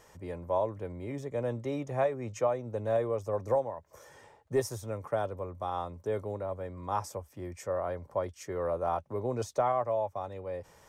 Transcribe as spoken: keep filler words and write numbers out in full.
be involved in music, and indeed how he joined the Now as their drummer. This is an incredible band. They're going to have a massive future, I am quite sure of that. We're going to start off anyway